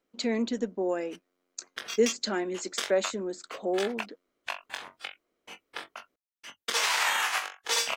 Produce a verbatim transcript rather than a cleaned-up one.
He turned to the boy. This time his expression was cold